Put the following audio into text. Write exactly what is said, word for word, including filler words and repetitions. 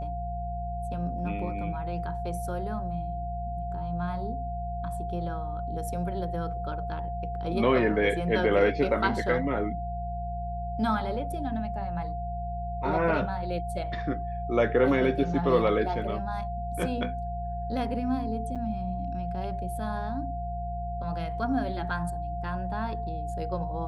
Siempre, no puedo tomar el café solo, me, me cae mal, así que lo, lo siempre lo tengo que cortar. Ahí no, y el de, el de la que, leche que también fallo. Te cae mal. No, la leche no, no me cae mal. La ah, crema de leche. La crema de leche sí, pero la leche la no. De, sí, la crema de leche me, me cae pesada. Como que después me duele la panza, me encanta y soy como vos.